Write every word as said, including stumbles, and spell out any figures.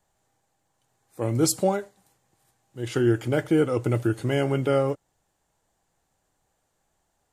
From this point, make sure you're connected, open up your command window.